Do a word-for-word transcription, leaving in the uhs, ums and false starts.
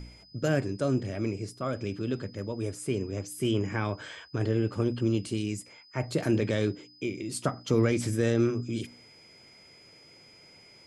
burden, doesn't it? I mean, historically, if we look at it, what we have seen, we have seen how minority communities had to undergo structural racism.